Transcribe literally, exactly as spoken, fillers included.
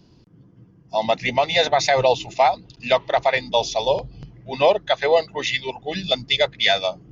El matrimoni es va asseure al sofà, lloc preferent del saló, honor que féu encrogir d'orgull l'antiga criada.